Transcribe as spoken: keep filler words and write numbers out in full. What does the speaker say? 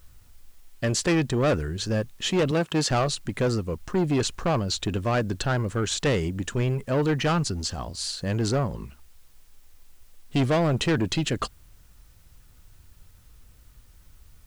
and stated to others that she had left his house because of a previous promise to divide the time of her stay between Elder Johnson's house and his own. He volunteered to teach a class